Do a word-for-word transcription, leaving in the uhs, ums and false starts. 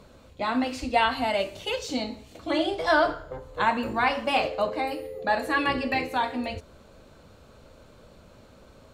Y'all make sure y'all have that kitchen cleaned up. I'll be right back, okay? By the time I get back so I can make